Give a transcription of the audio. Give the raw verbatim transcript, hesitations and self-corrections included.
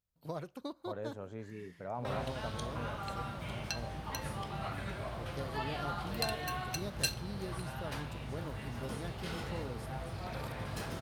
¿Cuarto? Por eso, sí, sí. Pero vamos, vamos también. Aquí ya, fíjate, aquí ya he visto a muchos. Bueno, en Bosnia aquí muchos.